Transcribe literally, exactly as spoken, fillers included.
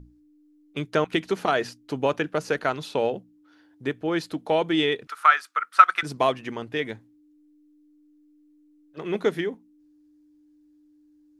Então, o que que tu faz? Tu bota ele pra secar no sol, depois tu cobre ele, tu faz, sabe aqueles balde de manteiga? N- Nunca viu?